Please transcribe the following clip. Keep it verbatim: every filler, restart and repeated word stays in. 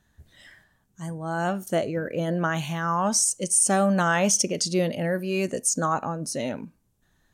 I love that you're in my house. It's so nice to get to do an interview that's not on Zoom.